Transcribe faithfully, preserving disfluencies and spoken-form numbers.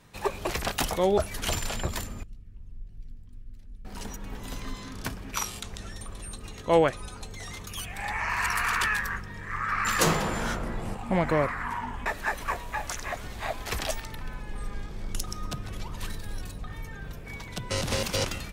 Kau Go away. Oh my god.